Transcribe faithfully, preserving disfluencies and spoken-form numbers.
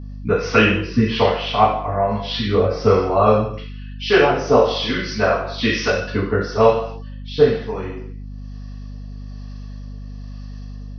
The same seashore shop our Aunt Sheila so loved. Should I sell shoes now, she said to herself, shamefully.